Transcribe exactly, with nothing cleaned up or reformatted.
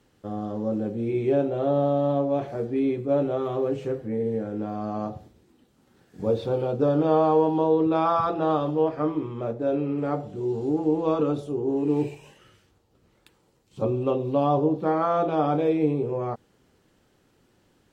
ونبينا وحبيبنا وشفيعنا وسندنا ومولانا محمدا عبده ورسوله صلى الله تعالى عليه وعلى